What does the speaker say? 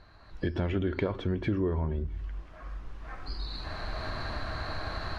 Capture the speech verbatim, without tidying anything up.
est un jeu de cartes multijoueur en ligne.